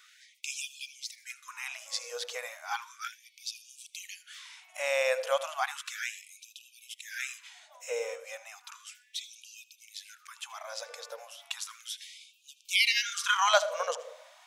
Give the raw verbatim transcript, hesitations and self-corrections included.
que ya hablamos también con él y si Dios quiere algo, algo va a pasar en un futuro, eh, entre otros varios que hay, entre otros varios que hay, eh, viene otros segundo dueto con el señor Pancho Barraza que estamos, que estamos, ya nuestras rolas, pues no nos